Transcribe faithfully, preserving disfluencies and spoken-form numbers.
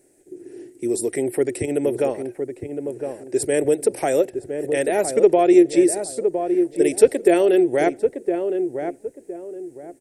He was looking for the kingdom of God. For the kingdom of God. This man went to Pilate this man went and to asked Pilate, for the body of Jesus. For the body of Jesus. Then he took it down and wrapped. Took it down and wrapped. Took it down and wrapped.